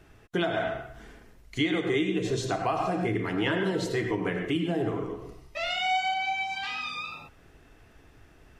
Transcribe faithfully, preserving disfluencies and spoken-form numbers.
Claro. Quiero que hiles esta paja y que mañana esté convertida en oro.